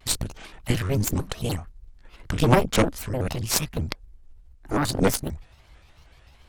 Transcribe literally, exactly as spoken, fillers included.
whispered, Everett's not here. But he might jump through at any second. I wasn't listening.